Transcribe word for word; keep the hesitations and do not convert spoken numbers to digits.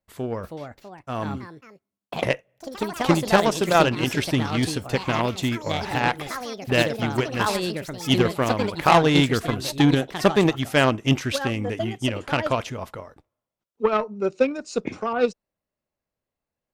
Four. Four. Four. Um, um, can, can you tell, can us, you tell us about an interesting use of technology or a hack that you witnessed, either from a colleague or from a student, something that you found interesting that you, you know, kind of caught you off guard? Well, the thing that surprised